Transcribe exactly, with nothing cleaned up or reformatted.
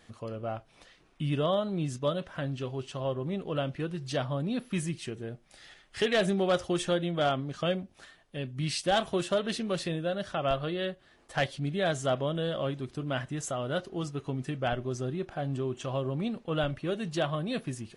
میخوره و ایران میزبان پنجاه و چهارمین المپیاد جهانی فیزیک شده. خیلی از این بابت خوشحالیم و میخوایم بیشتر خوشحال بشیم با شنیدن خبرهای تکمیلی از زبان آقای دکتر مهدی سعادت، عضو کمیته برگزاری پنجاه و چهارمین المپیاد جهانی فیزیک.